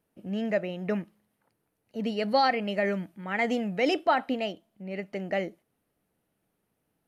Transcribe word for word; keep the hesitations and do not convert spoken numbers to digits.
நீங்க வேண்டும். இது எவ்வாறு நிகழும்? மனதின் வெளிப்பாட்டினை நிறுத்துங்கள்.